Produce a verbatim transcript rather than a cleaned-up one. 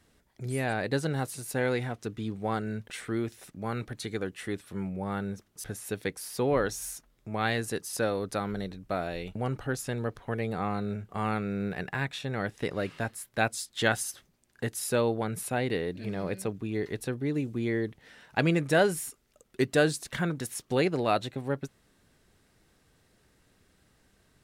Yeah, it doesn't necessarily have to be one truth, one particular truth from one specific source. Why is it so dominated by one person reporting on on an action or a thing? Like that's that's just, it's so one-sided. You know, mm-hmm. it's a weird, it's a really weird. I mean, it does it does kind of display the logic of representation.